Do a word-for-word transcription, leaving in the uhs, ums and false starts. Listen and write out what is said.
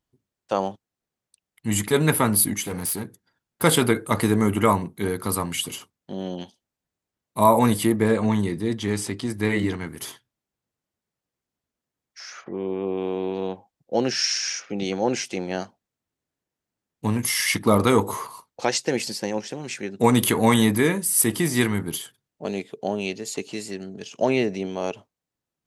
Tamam. Yüzüklerin Efendisi üçlemesi kaç adet akademi ödülü al- e, kazanmıştır? Hmm. A on iki, B on yedi, C sekiz, D yirmi bir. Şu on üç mi diyeyim? on üç diyeyim ya. on üç şıklarda yok. Kaç demiştin sen? Yanlış dememiş miydin? on iki, on yedi, sekiz, yirmi bir. on iki, on yedi, sekiz, yirmi bir. on yedi diyeyim bari.